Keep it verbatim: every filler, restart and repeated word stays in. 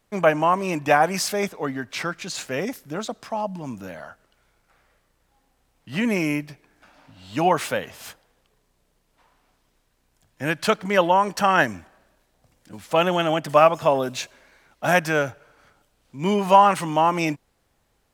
by mommy and daddy's faith or your church's faith, there's a problem there. You need your faith. And it took me a long time. Finally, when I went to Bible college, I had to move on from mommy and